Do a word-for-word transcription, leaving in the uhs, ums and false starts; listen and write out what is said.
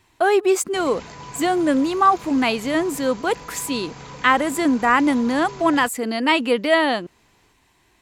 ओइ बिस्नु, जों नोंनि मावफुंनायजों जोबोद खुसि आरो जों दा नोंनो ब'नास होनो नागिरदों।